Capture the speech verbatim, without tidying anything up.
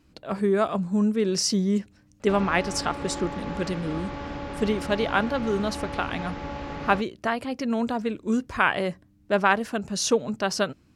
at høre, om hun ville sige, det var mig, der traf beslutningen på det møde. Fordi fra de andre vidners forklaringer, har vi, der er ikke rigtig nogen, der vil udpege, hvad var det for en person, der sådan